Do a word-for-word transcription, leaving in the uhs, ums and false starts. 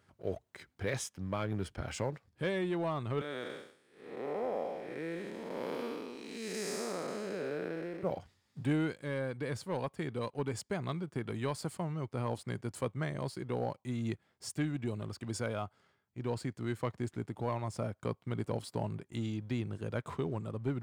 och präst Magnus Persson. Hej Johan, hur... Bra. Du, eh, det är svåra tider och det är spännande tider. Jag ser fram emot det här avsnittet för att med oss idag i studion, eller ska vi säga, idag sitter vi faktiskt lite coronasäkert med lite avstånd i din redaktion eller bud.